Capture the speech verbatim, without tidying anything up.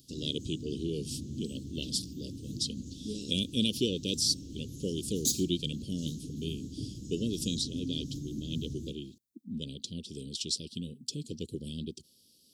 a lot of people who have, you know, lost loved ones. And, yeah. and, I, and I feel like that's, you know, very therapeutic and empowering for me. But one of the things that I like to remind everybody when I talk to them is just like, you know, take a look around at the